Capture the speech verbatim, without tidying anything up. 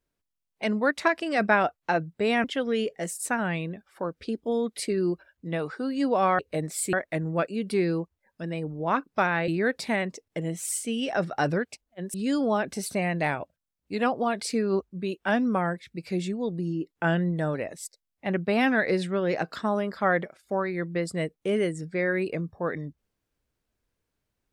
And we're talking about eventually a sign for people to know who you are and see and what you do. When they walk by your tent in a sea of other tents, you want to stand out. You don't want to be unmarked because you will be unnoticed. And a banner is really a calling card for your business. It is very important.